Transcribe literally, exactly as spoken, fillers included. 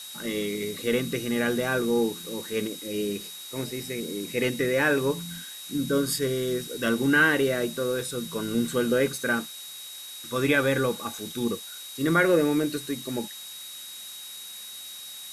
eh, gerente general de algo o gen- eh, ¿cómo se dice? Eh, gerente de algo, entonces de algún área y todo eso con un sueldo extra, podría verlo a futuro. Sin embargo, de momento estoy como